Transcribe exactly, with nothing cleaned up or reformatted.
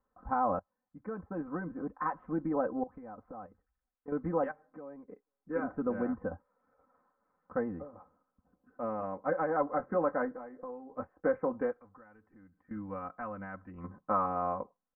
power, you go into those rooms, it would actually be like walking outside. It would be like yeah. going yeah. into the yeah. winter. Crazy. Uh, uh, I, I I feel like I, I owe a special debt of gratitude to uh, Alan Abdeen. Uh,